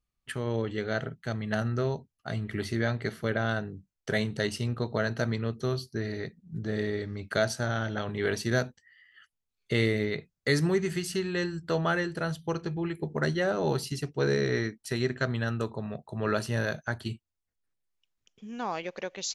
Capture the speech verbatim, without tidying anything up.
mucho llegar caminando, a inclusive aunque fueran treinta y cinco, cuarenta minutos de, de mi casa a la universidad. Eh, ¿es muy difícil el tomar el transporte público por allá o sí se puede seguir caminando como, como lo hacía aquí? No, yo creo que